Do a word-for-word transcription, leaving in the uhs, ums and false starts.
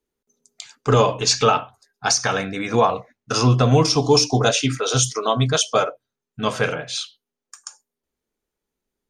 Però, és clar, a escala individual, resulta molt sucós cobrar xifres astronòmiques per «no fer res».